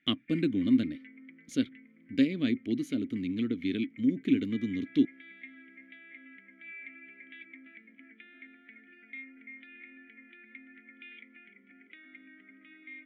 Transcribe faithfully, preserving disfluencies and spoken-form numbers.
അപ്പന്റെ ഗുണം തന്നെ. സർ, ദയവായി പൊതുസ്ഥലത്ത് നിങ്ങളുടെ വിരൽ മൂക്കിലിടുന്നത് നിർത്തൂ.